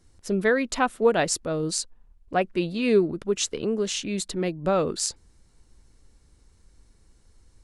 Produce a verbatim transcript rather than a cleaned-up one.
Some very tough wood, I suppose, like the yew with which the English used to make bows.